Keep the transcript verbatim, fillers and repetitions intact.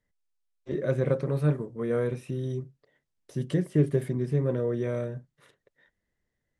Eh, Hace rato no salgo. Voy a ver si, sí que si este fin de semana voy a,